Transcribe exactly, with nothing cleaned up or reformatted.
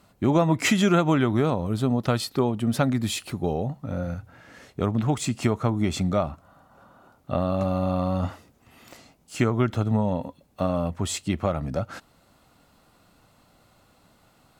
요거 한번 퀴즈로 해보려고요. 그래서 뭐 다시 또 좀 상기도 시키고, 예. 여러분 혹시 기억하고 계신가? 아, 기억을 더듬어 아, 보시기 바랍니다.